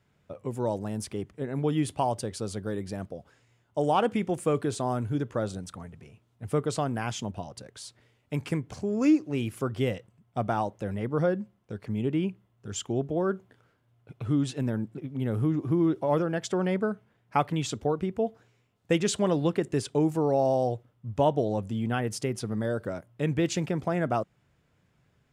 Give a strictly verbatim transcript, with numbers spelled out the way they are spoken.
overall landscape, and we'll use politics as a great example. A lot of people focus on who the president's going to be and focus on national politics and completely forget about their neighborhood, their community, their school board, who's in their, you know, who, who are their next door neighbor? How can you support people? They just want to look at this overall bubble of the United States of America and bitch and complain about